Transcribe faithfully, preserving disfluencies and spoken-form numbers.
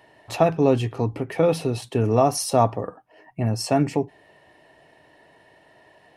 Typological precursors to the Last Supper in a central